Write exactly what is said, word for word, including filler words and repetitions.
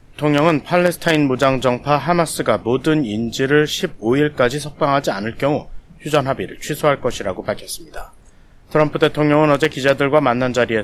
대통령은 팔레스타인 무장정파 하마스가 모든 인질을 십오 일까지 석방하지 않을 경우 휴전 합의를 취소할 것이라고 밝혔습니다. 트럼프 대통령은 어제 기자들과 만난 자리에